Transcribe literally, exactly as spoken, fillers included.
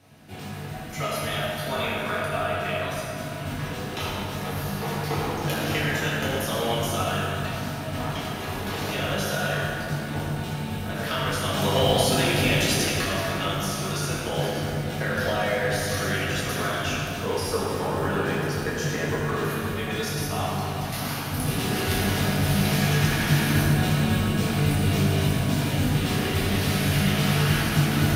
Trust me, I have plenty of rectifying tails. Got carry ten bolts on one side. The other side, I've compressed off the hole so that you can't just take off the nuts with a simple pair of pliers or even just a wrench. A little silicone really make this pitch tamper proof. Maybe this is soft.